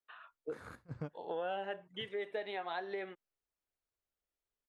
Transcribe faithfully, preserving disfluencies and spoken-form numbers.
وهتجيب ايه تاني يا معلم؟